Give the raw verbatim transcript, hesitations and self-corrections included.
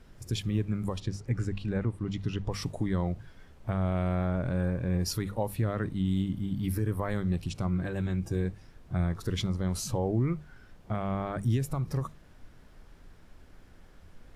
Jesteśmy jednym właśnie z egzekillerów, ludzi, którzy poszukują e, e, swoich ofiar i, i, i wyrywają im jakieś tam elementy, e, które się nazywają soul. E, jest tam trochę